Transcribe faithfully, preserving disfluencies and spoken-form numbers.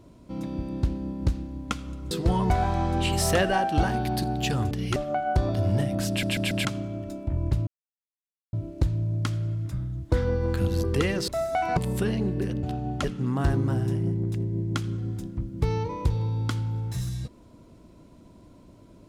She said I'd like to jump to hit the next tr tr tr cause there's something that hit my mind.